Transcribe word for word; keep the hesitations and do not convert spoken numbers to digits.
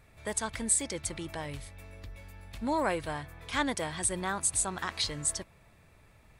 that are considered to be both. Moreover, Canada has announced some actions to